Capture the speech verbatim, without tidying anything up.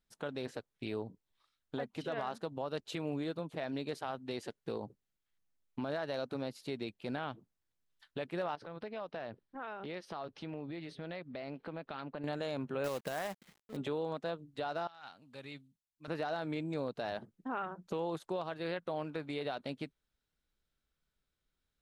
भास्कर देख सकती हो। लक्की द अच्छा। भास्कर बहुत अच्छी मूवी है, तुम फैमिली के साथ देख सकते हो। मजा आ जाएगा तुम्हें ऐसी चीज देख के ना। लकी द भास्कर में पता क्या होता है? हाँ। ये साउथ की मूवी है जिसमें ना एक बैंक में काम करने वाला एम्प्लॉय होता है, हम्म। जो मतलब ज्यादा गरीब, मतलब ज्यादा अमीर नहीं होता है। हाँ। तो उसको हर जगह से टोंट दिए जाते हैं कि